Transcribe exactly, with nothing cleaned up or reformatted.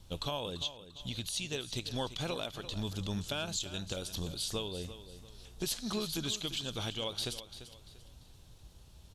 no college, you could see that it takes more pedal effort to move the boom faster than it does to move it slowly. This concludes the description of the hydraulic system.